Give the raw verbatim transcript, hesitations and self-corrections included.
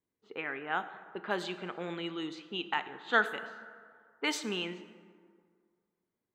area because you can only lose heat at your surface. This means